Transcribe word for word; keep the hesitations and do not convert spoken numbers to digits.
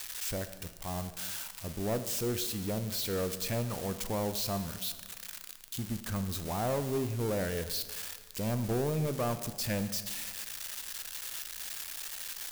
effect upon a bloodthirsty youngster of ten or twelve summers. He becomes wildly hilarious, gamboling about the tent